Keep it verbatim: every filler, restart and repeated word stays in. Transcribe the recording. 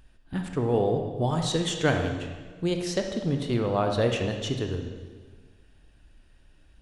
After all, why so strange? We accepted materialization at Chittenden.